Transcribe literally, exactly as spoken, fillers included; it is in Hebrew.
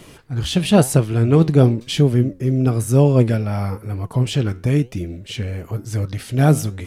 אני חושב שהסבלנות גם, שוב, אם, אם נחזור רגע למקום של הדייטים, שזה עוד לפני הזוגיות,